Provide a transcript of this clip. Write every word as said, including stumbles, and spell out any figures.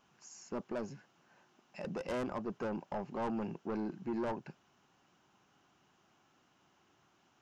surplus at the end of the term of government will be locked